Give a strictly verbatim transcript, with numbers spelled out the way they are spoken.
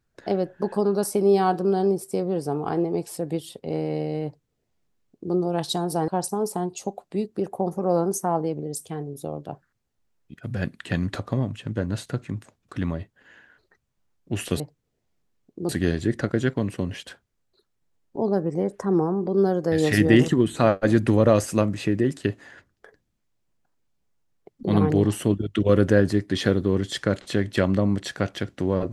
Evet, bu konuda senin yardımlarını isteyebiliriz ama annem ekstra bir eee bununla uğraşacağını zannedersen sen çok büyük bir konfor alanı sağlayabiliriz kendimize orada. Ya ben kendim takamam canım. Ben nasıl takayım klimayı? Ustası Evet, bu gelecek takacak onu sonuçta. olabilir. Tamam, bunları da Ya şey değil yazıyorum. ki bu sadece duvara asılan bir şey değil ki. Onun Yani borusu oluyor. Duvara delecek, dışarı doğru çıkartacak. Camdan mı çıkartacak duvar